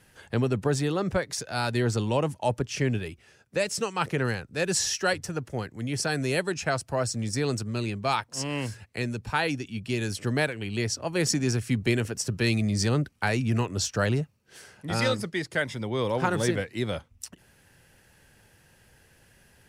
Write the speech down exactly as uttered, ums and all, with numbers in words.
And with the Brizzy Olympics, uh, there is a lot of opportunity. That's not mucking around. That is straight to the point. When you're saying the average house price in New Zealand's a million bucks mm. and the pay that you get is dramatically less, obviously there's a few benefits to being in New Zealand. A, you're not in Australia. New Zealand's um, the best country in the world. I wouldn't believe it, ever.